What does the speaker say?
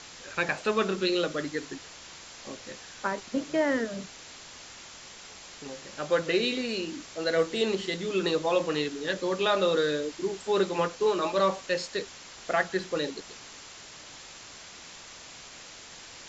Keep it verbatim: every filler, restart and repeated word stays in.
ஆனா கஷ்டப்பட்டிருப்பீங்களா படிக்கிறதுக்கு? ஓகே படிக்க ஓகே. அப்போ டெய்லி அந்த ரொட்டீன் ஷெட்யூல் நீங்க ஃபாலோ பண்ணிருப்பீங்க. டோட்டலா அந்த ஒரு குரூப் ஃபோருக்கு மட்டும் நம்பர் ஆஃப் டெஸ்ட் ப்ராக்டிஸ் பண்ணிருக்கு.